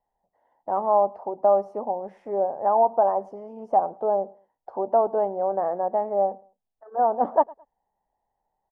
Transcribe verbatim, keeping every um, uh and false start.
然后土豆、西红柿，然后我本来其实是想炖土豆炖牛腩的，但是没有那么